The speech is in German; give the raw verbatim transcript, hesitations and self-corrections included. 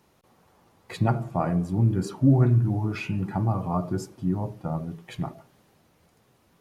Knapp war ein Sohn des Hohenlohischen Kammerrates Georg David Knapp.